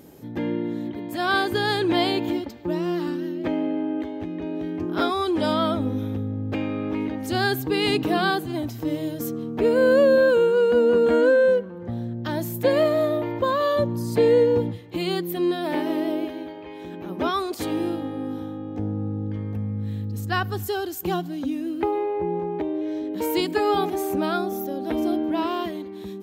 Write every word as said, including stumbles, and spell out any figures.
It doesn't make it right. Oh no, just because it feels good, I still want you here tonight. I want you. Just laugh until discover you. I see through all the smiles, still look so bright.